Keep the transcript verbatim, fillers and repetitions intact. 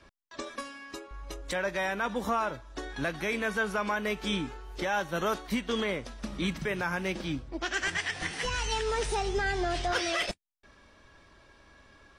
चढ़ गया ना बुखार, लग गई नजर जमाने की, क्या जरूरत थी तुम्हें ईद पे नहाने की। मुसलमानों तो